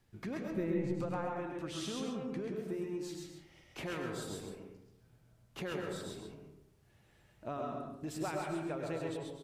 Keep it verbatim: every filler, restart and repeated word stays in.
good things, but I've been pursuing good things carelessly. Carelessly. Um, this last week I was able